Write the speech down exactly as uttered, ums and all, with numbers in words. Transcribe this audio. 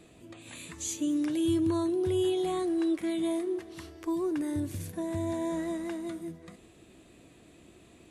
心里梦里两个人不能分。